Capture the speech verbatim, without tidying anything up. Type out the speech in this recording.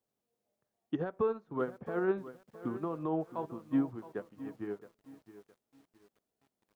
It happens when parents do not know how to deal with their behavior.